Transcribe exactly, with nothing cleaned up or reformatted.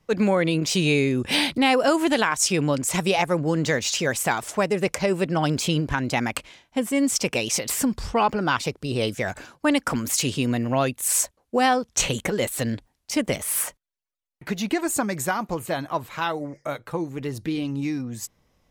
Good morning to you. Now, over the last few months, have you ever wondered to yourself whether the COVID nineteen pandemic has instigated some problematic behaviour when it comes to human rights? Well, take a listen to this. Could you give us some examples then of how uh, COVID is being used?